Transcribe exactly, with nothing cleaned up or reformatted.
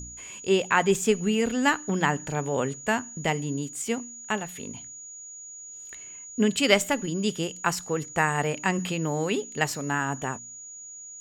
e ad eseguirla un'altra volta dall'inizio alla fine. Non ci resta quindi che ascoltare anche noi la sonata